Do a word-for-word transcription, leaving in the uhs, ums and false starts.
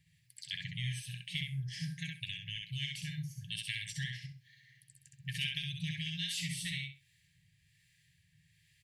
I can use the keyboard shortcut that I'm not going to for this demonstration. If I double click on this, you see